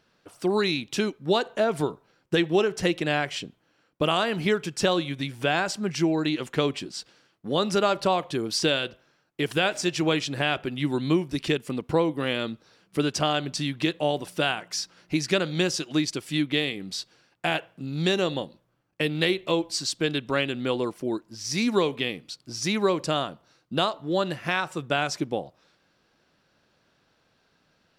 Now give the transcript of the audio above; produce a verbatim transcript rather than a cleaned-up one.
three, two, whatever, they would have taken action. But I am here to tell you the vast majority of coaches, ones that I've talked to, have said, if that situation happened, you remove the kid from the program for the time until you get all the facts. He's going to miss at least a few games at minimum. And Nate Oates suspended Brandon Miller for zero games, zero time, not one half of basketball.